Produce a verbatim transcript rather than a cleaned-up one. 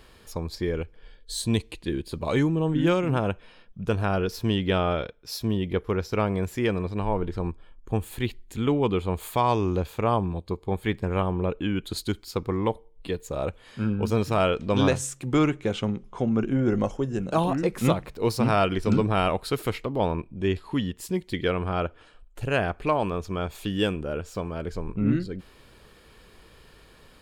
som ser snyggt ut, så bara, jo men om vi gör den här den här smyga smyga på restaurangen scenen, och sen har vi liksom pommes frites-lådor som faller framåt och pommes fritesen ramlar ut och studsar på locket så här. Mm. Och sen så här de här läskburkar som kommer ur maskinen. Ja, mm. exakt. Och så här liksom mm. de här också första banan, det är skitsnyggt tycker jag, de här träplanen som är fiender som är liksom mm. så,